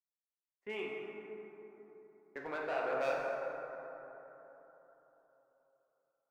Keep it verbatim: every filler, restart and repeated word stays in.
Sim. Tinha comentado, aham.